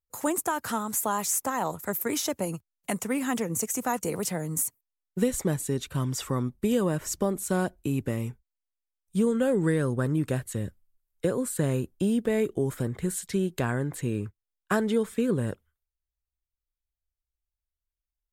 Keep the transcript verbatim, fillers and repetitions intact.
Quince.com slash style for free shipping and three sixty-five day returns. This message comes from B O F sponsor eBay. You'll know real when you get it. It'll say eBay Authenticity Guarantee. And you'll feel it.